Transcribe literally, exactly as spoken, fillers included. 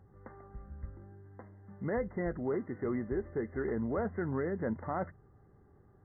Meg can't wait to show you this picture in Western Ridge and Park.